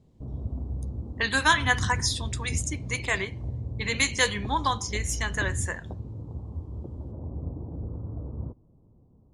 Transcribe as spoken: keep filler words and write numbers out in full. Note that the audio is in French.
Elle devint une attraction touristique décalée et les médias du monde entier s'y intéressèrent.